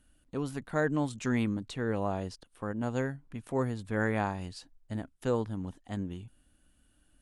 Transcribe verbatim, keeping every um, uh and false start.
It was the Cardinal's dream materialized for another before his very eyes, and it filled him with envy.